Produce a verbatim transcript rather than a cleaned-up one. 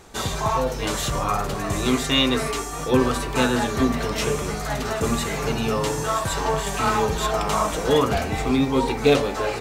Everything's suave, man. You know what I'm saying? It's all of us together as a group contribute. You feel me? To the videos, to the studio time, to all that. You feel me? We work together, guys.